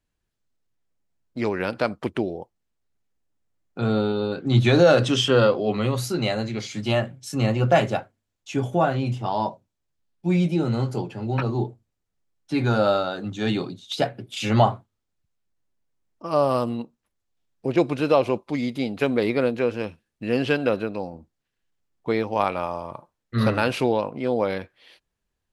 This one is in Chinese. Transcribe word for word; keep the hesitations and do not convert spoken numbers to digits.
有人但不多。呃，你觉得就是我们用四年的这个时间，四年这个代价，去换一条不一定能走成功的路，这个你觉得有价值吗？嗯，我就不知道说不一定，这每一个人就是人生的这种规划啦，很难嗯说，因为